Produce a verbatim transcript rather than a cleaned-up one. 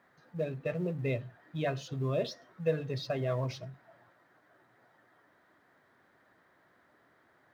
del terme d'Er i al sud-oest del de Sallagosa.